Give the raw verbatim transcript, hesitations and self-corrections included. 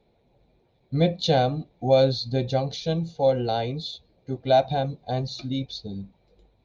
Mitcham was the junction for lines to Clapham and Sleep's Hill.